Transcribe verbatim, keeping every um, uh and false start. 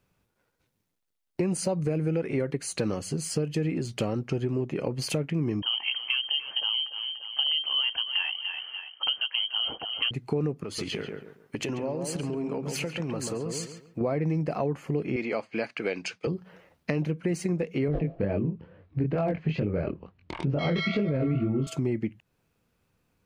In subvalvular aortic stenosis, surgery is done to remove the obstructing membrane, the Kono procedure, which involves removing obstructing muscles, widening the outflow area of left ventricle, and replacing the aortic valve with the artificial valve. The artificial valve used may be